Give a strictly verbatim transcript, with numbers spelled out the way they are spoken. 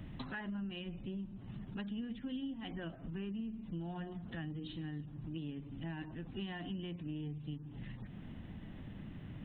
I am a M A S D, but usually has a very small transitional V S, uh, inlet V S D.